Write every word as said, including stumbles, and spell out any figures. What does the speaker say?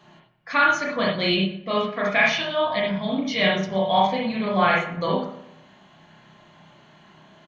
Consequently, both professional and home gyms will often utilize local